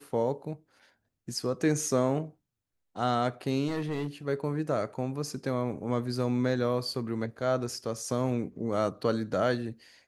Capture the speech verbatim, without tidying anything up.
foco e sua atenção a quem a gente vai convidar. Como você tem uma, uma visão melhor sobre o mercado, a situação, o- a atualidade